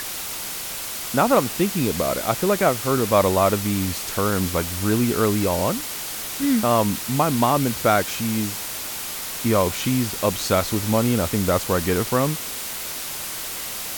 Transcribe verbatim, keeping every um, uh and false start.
Now that I'm thinking about it, I feel like I've heard about a lot of these terms like really early on. Mm. Um, my mom, in fact, she's, yo, she's obsessed with money, and I think that's where I get it from.